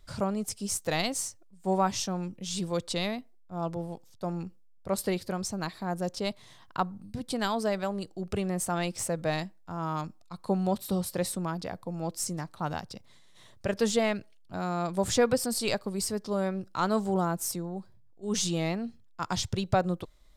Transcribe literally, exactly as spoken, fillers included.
chronický stres vo vašom živote alebo v tom prostredí, v ktorom sa nachádzate a buďte naozaj veľmi úprimné samej k sebe, a ako moc toho stresu máte, ako moc si nakladáte. Pretože uh, vo všeobecnosti, ako vysvetľujem, anovuláciu u žien a až prípadnú tú